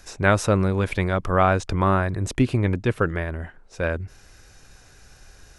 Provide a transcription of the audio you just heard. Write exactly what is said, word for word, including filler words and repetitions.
now suddenly lifting up her eyes to mine and speaking in a different manner, said,